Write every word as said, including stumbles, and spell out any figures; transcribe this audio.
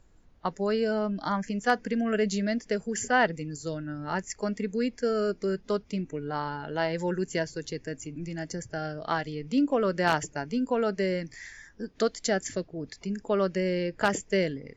Apoi a înființat primul regiment de husari din zonă. Ați contribuit tot timpul la, la evoluția societății din această arie. Dincolo de asta, dincolo de tot ce ați făcut, dincolo de castele,